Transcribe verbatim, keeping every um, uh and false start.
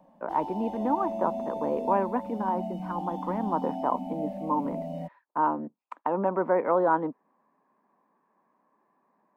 or I didn't even know I felt that way, or I recognized in how my grandmother felt in this moment. Um, I remember very early on in